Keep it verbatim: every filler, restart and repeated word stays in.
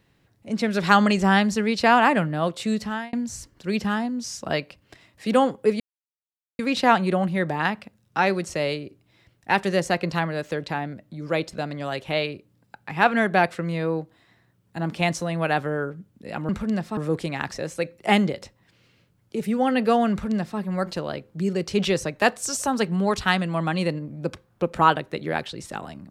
In terms of how many times to reach out, I don't know, two times, three times. Like if you don't, if you reach out and you don't hear back, I would say after the second time or the third time, you write to them and you're like, hey, I haven't heard back from you and I'm canceling whatever. I'm putting the fucking revoking access. Like end it. If you want to go and put in the fucking work to like be litigious, like that just sounds like more time and more money than the, the product that you're actually selling.